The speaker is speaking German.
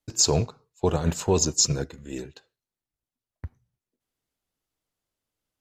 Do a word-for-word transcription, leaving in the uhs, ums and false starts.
Sitzung wurde ein Vorsitzender gewählt.